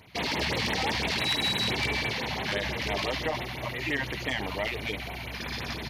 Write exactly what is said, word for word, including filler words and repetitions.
Okay, now let's go. I need to hear at the camera right at this.